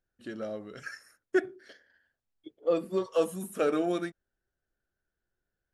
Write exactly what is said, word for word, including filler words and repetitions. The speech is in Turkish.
Gel abi. Asıl asıl Saruman'ın